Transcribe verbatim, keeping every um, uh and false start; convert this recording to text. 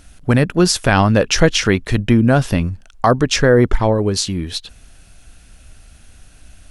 When it was found that treachery could do nothing, arbitrary power was used.